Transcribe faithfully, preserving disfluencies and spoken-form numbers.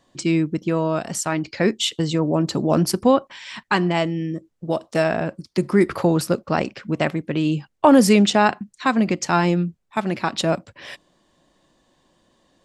do with your assigned coach as your one-to-one support, and then what the the group calls look like with everybody on a Zoom chat, having a good time, having a catch up.